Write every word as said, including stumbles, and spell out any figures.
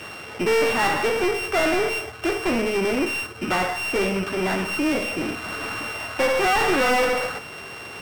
They have different spellings, different meanings, but same pronunciation. The third word